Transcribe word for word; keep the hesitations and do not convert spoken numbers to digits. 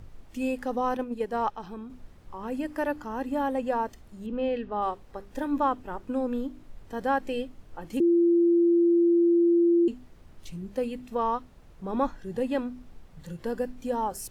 प्रत्येकवारं यदा अहम् आयकरकार्यालयात् ईमेल् वा पत्रं वा प्राप्नोमि तदा ते अधिकं चिन्तयित्वा मम हृदयं द्रुतगत्या